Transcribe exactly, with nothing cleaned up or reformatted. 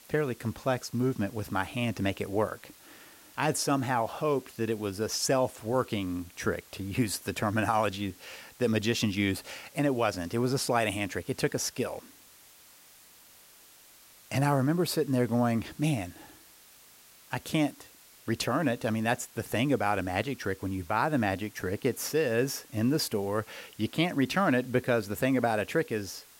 fairly complex movement with my hand to make it work. I had somehow hoped that it was a self-working trick, to use the terminology that magicians use, and it wasn't. It was a sleight of hand trick. It took a skill. And I remember sitting there going, man, I can't return it. I mean, that's the thing about a magic trick. When you buy the magic trick, it says in the store, you can't return it, because the thing about a trick is